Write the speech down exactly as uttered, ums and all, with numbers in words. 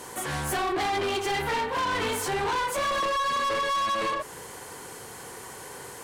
So many different parties to attend.